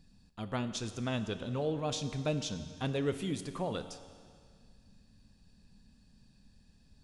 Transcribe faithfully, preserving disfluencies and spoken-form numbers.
Our branch has demanded an all-Russian convention, and they refuse to call it.